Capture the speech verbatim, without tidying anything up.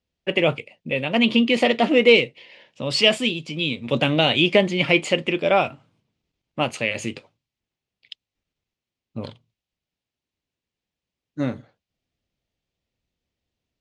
れてるわけ。で、長年研究された上で、その押しやすい位置にボタンがいい感じに配置されてるから、まあ使いやすいと。そう。うん。